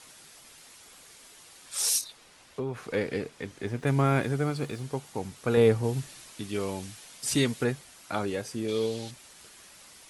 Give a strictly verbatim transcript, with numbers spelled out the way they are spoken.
Uf, eh, eh, e- ese tema, ese tema es, es un poco complejo y yo siempre había sido